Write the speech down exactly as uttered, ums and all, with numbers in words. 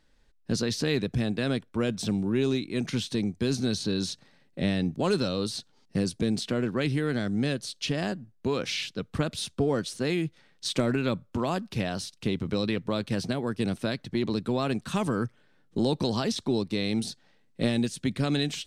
As I say, the pandemic bred some really interesting businesses, and one of those has been started right here in our midst. Chad Bush, the Prep Sports, they started a broadcast capability, a broadcast network in effect, to be able to go out and cover local high school games. And it's become an interesting